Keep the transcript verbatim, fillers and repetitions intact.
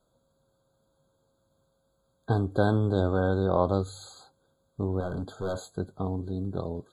And then there were the others who were interested only in gold.